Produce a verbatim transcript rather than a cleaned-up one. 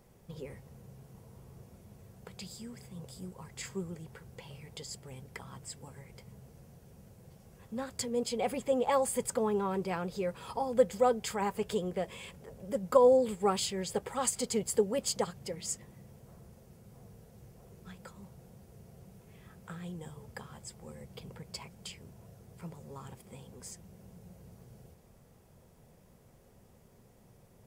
here. But do you think you are truly prepared to spread God's word? Not to mention everything else that's going on down here. All the drug trafficking, the, the gold rushers, the prostitutes, the witch doctors. Michael, I know God's word can protect you from a lot of things.